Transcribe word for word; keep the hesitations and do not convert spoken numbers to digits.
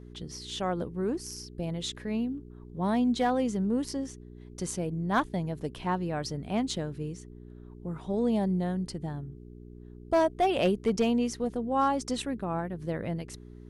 which is Charlotte Russe, Spanish cream, wine jellies and mousses, to say nothing of the caviars and anchovies, were wholly unknown to them. But they ate the dainties with a wise disregard of their inexpensive